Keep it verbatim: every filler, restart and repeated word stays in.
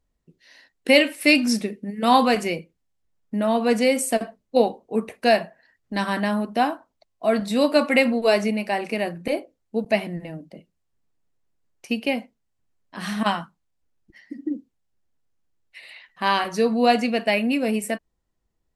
फिर फिक्स्ड नौ बजे, नौ बजे सबको उठकर नहाना होता, और जो कपड़े बुआ जी निकाल के रख दे वो पहनने होते। ठीक है। हाँ। हाँ, जो बुआ जी बताएंगी वही सब